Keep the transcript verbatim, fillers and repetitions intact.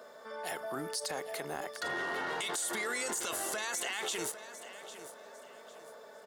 at Roots Tech Connect. Experience the fast action